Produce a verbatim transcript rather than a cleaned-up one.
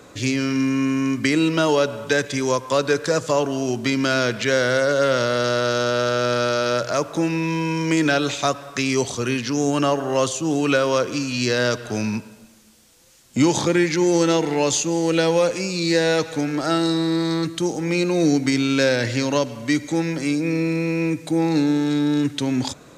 بالمودة وقد كفروا بما جاءكم من الحق يخرجون الرسول وإياكم يخرجون الرسول وإياكم أن تؤمنوا بالله ربكم إن كنتم